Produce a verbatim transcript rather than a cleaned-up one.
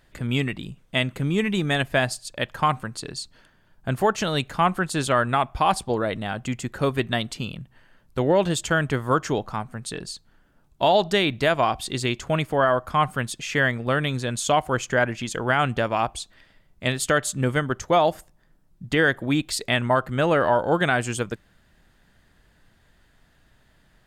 community, and community manifests at conferences. Unfortunately, conferences are not possible right now due to covid nineteen. The world has turned to virtual conferences. All Day DevOps is a twenty-four hour conference sharing learnings and software strategies around DevOps, and it starts November twelfth. Derek Weeks and Mark Miller are organizers of the